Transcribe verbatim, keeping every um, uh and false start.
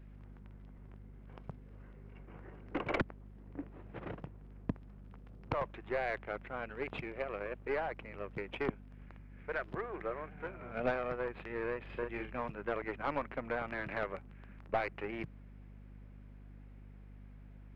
Talk to Jack. I'm trying to reach you. Hell, the F B I can't locate you. But I ruled. I don't think. Uh, well, they, they said you was going to the delegation. I'm going to come down there and have a bite to eat.